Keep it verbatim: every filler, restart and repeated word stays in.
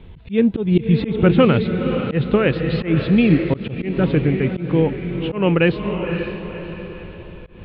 ciento dieciséis personas, esto es, seis mil ochocientos setenta y cinco son hombres